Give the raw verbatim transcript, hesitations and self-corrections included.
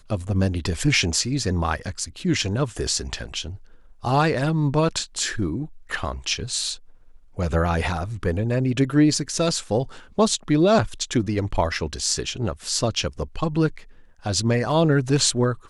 of the many deficiencies in my execution of this intention, I am but too conscious. Whether I have been in any degree successful must be left to the impartial decision of such of the public as may honor this work